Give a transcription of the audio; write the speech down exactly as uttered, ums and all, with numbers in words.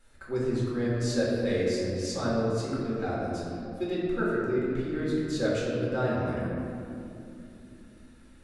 with his grim, set face and his silent, secretive habits, fitted perfectly to Peter's conception of a dynamiter.